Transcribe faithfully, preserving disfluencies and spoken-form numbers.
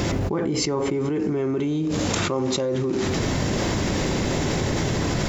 What is your favorite memory from childhood?